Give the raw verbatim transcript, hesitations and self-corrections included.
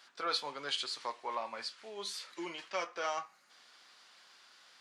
Trebuie să mă gândesc ce să fac cu ăla, am mai spus. Unitatea.